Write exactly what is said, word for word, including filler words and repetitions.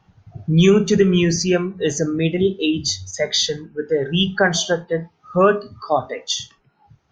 New to the museum is a Middle Age section with a reconstructed Hurt cottage.